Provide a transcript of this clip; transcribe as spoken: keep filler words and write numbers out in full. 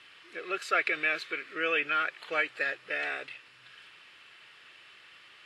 It looks like a mess, but it's really not quite that bad.